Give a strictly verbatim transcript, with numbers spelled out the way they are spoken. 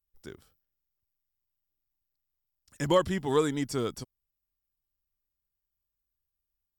And more people really need to, to